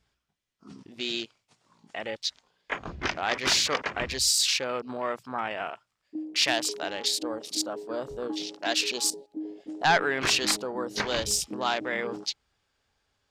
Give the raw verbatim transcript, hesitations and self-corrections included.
V edit. I just showed I just showed more of my uh chest that I store stuff with. There's, that's just that room's just a worthless library with